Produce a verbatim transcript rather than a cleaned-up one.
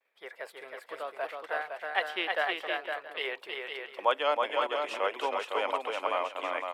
Érkeztünk kutatás után, egy héten értjük. A magyar, magyar, magyar sajtó most folyamatosan